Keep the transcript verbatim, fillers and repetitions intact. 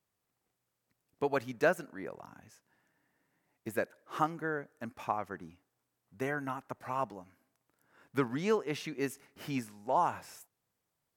But what he doesn't realize is that hunger and poverty, they're not the problem. The real issue is he's lost